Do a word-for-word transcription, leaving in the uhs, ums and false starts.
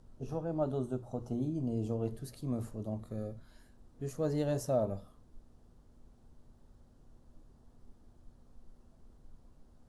J'aurai ma dose de protéines et j'aurai tout ce qu'il me faut. Donc, euh, je choisirai ça alors.